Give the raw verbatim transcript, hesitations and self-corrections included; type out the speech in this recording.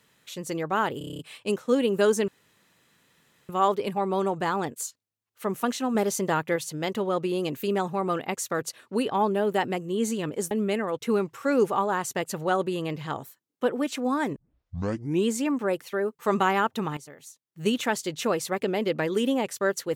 in your body, including those involved in hormonal balance. From functional medicine doctors to mental well-being and female hormone experts, we all know that magnesium is a mineral to improve all aspects of well-being and health. But which one? Magnesium Breakthrough from Bioptimizers, the trusted choice recommended by leading experts with